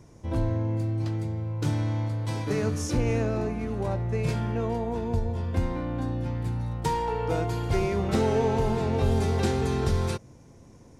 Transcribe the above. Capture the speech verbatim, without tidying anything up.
They'll tell you what they know, but they won't.